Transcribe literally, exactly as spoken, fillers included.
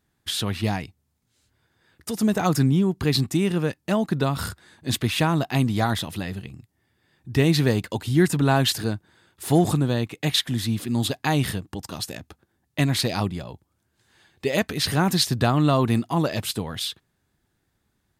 Zoals jij. Tot en met Oud en Nieuw presenteren we elke dag een speciale eindejaarsaflevering. Deze week ook hier te beluisteren, volgende week exclusief in onze eigen podcast-app, N R C Audio. De app is gratis te downloaden in alle appstores.